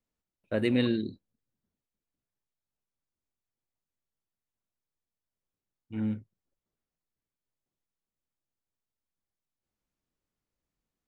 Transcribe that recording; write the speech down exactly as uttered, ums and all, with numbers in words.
فدي من ال... مم.